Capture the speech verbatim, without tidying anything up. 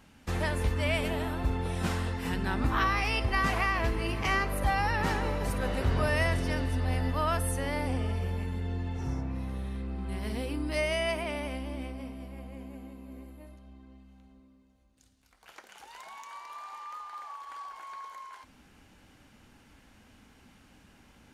And I might not have the answers, but the questions make more sense. Amen.